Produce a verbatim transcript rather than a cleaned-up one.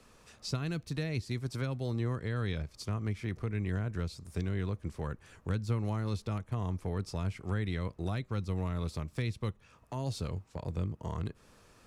Sign up today. See if it's available in your area. If it's not, make sure you put in your address so that they know you're looking for it. redzonewireless.com forward slash radio. Like Red Zone Wireless on Facebook. Also, follow them on